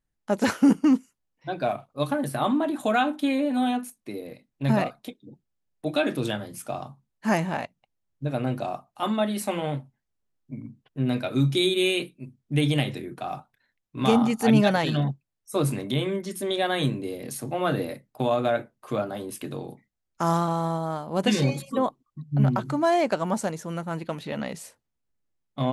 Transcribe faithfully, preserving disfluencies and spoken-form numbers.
あとなんか、わかんないです。あんまりホラー系のやつって、なんはい。か結構オカルトじゃないですか。はいはい。だからなんか、あんまりその、うんなんか受け入れできないというか、まあ、現実あり味がない。がちの、そうですね、現実味がないんで、そこまで怖がくはないんですけど、ああ、私でも、そ、の、あの悪うん。魔映画がまさにそんな感じかもしれないです。